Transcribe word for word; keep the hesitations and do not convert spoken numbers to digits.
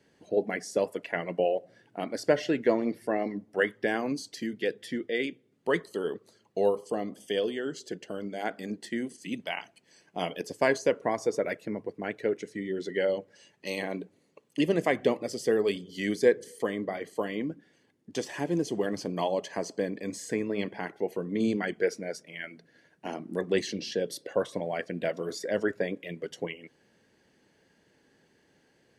hold myself accountable, um, especially going from breakdowns to get to a breakthrough, or from failures to turn that into feedback. Um, it's a five-step process that I came up with my coach a few years ago, and even if I don't necessarily use it frame by frame, just having this awareness and knowledge has been insanely impactful for me, my business, and um, relationships, personal life endeavors, everything in between.